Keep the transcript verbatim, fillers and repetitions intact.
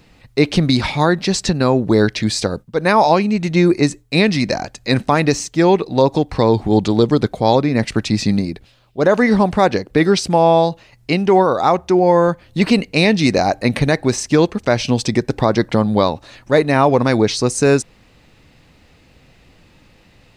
It can be hard just to know where to start. But now all you need to do is Angie that and find a skilled local pro who will deliver the quality and expertise you need. Whatever your home project, big or small, indoor or outdoor, you can Angie that and connect with skilled professionals to get the project done well. Right now, one of my wish lists is